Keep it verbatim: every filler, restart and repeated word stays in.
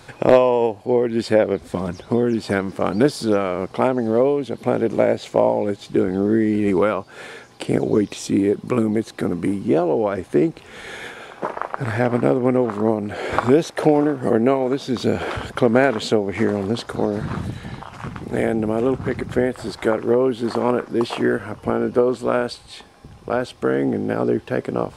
Oh, we're just having fun. We're just having fun. This is a climbing rose I planted last fall. It's doing really well. Can't wait to see it bloom. It's going to be yellow, I think. And I have another one over on this corner. Or no, this is a clematis over here on this corner. And my little picket fence has got roses on it this year. I planted those last last spring, and now they've taken off